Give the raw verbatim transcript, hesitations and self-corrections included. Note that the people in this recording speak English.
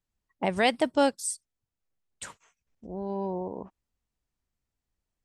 I've read the books tw-